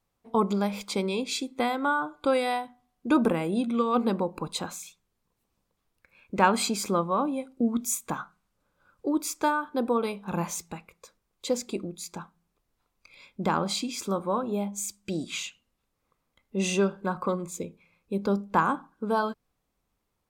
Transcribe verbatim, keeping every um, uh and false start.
odlehčenější téma, to je dobré jídlo nebo počasí. Další slovo je úcta. Úcta neboli respekt. Český úcta. Další slovo je spíš. Ž na konci. Je to ta vel